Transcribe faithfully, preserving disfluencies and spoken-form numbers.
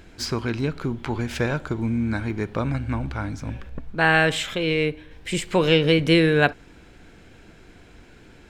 Vous saurez lire que vous pourrez faire, que vous n'arrivez pas maintenant, par exemple? Bah, je serais... Puis je pourrais aider à